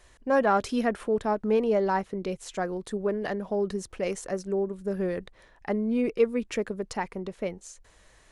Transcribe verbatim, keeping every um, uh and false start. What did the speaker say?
No doubt he had fought out many a life and death struggle to win and hold his place as Lord of the Herd, and knew every trick of attack and defence.